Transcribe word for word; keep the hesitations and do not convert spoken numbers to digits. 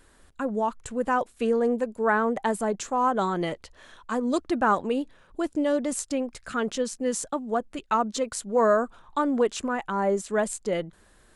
I walked without feeling the ground as I trod on it. I looked about me with no distinct consciousness of what the objects were on which my eyes rested.